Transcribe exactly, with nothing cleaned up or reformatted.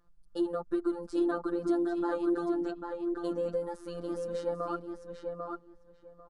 ఈ నొప్పి గురించి నాకు నిజంగా భయంగా ఉంది. ఇదేదైనా సీరియస్ విషయమా?